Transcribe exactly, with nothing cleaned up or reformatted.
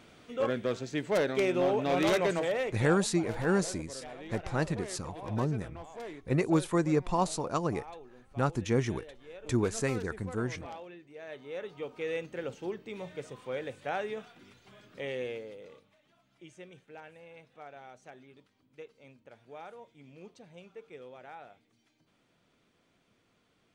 Pero entonces sí fueron. No, no diga que no. The heresy of heresies had planted itself among them, and it was for the Apostle Eliot, not the Jesuit, to essay their conversion. Hice mis planes para salir de, en trasguaro y mucha gente quedó varada.